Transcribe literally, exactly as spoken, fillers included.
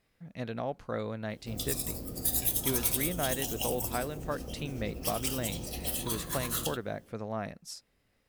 and an All-Pro in nineteen fifty. He was reunited with old Highland Park teammate Bobby Lane, who was playing quarterback for the Lions.